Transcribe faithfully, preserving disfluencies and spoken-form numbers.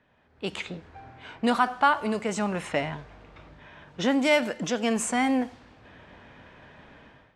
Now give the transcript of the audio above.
écrit. Ne rate pas une occasion de le faire. Geneviève Jurgensen